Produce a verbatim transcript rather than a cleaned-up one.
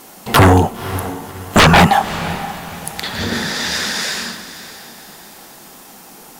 Vous, Amen.